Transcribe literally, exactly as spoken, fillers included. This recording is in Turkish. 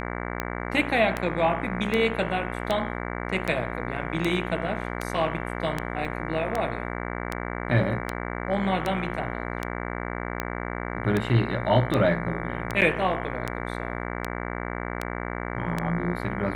Tek ayakkabı abi bileğe kadar tutan tek ayakkabı. Yani bileği kadar sabit tutan ayakkabılar var ya. Evet. Onlardan bir tane alır. Böyle şey outdoor ayakkabı yani. Evet outdoor ayakkabısı abi. Aa, abi o seni biraz